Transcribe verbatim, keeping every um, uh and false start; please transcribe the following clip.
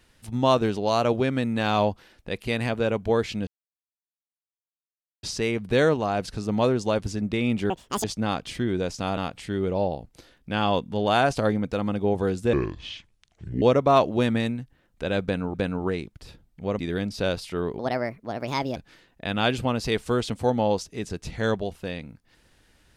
mothers, a lot of women now that can't have that abortion to save their lives because the mother's life is in danger. That's just not true. That's not, not true at all. Now, the last argument that I'm going to go over is this. What about women that have been been raped? What either incest or whatever, whatever have you. And I just want to say, first and foremost, it's a terrible thing.